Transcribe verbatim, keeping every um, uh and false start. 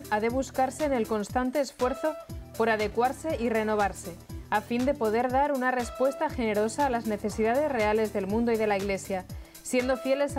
ha de buscarse en el constante esfuerzo por adecuarse y renovarse, a fin de poder dar una respuesta generosa a las necesidades reales del mundo y de la Iglesia, siendo fieles a